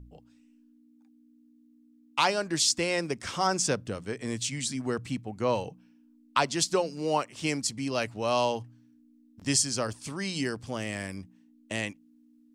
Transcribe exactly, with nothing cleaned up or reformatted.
I understand the concept of it, and it's usually where people go. I just don't want him to be like, well, this is our three-year plan, and